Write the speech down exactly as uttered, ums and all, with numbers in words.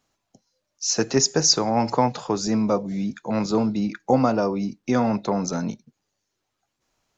Cette espèce se rencontre au Zimbabwe, en Zambie, au Malawi et en Tanzanie.